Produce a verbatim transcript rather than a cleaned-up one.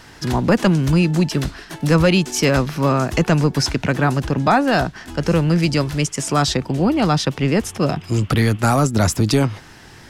Об этом мы будем говорить в этом выпуске программы «Турбаза», которую мы ведем вместе с Лашей Кугоня. Лаша, приветствую. Привет, Нала, здравствуйте.